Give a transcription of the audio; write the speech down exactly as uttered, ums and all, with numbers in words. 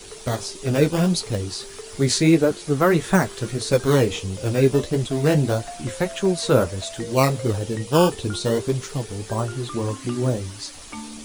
Thus, in Abraham's case, we see that the very fact of his separation enabled him to render effectual service to one who had involved himself in trouble by his worldly ways.